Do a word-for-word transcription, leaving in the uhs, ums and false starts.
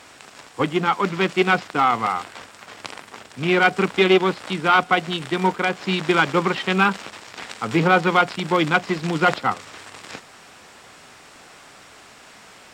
Hodina odvety nastává. Míra trpělivosti západních demokracií byla dovršena a vyhlazovací boj nacismu začal.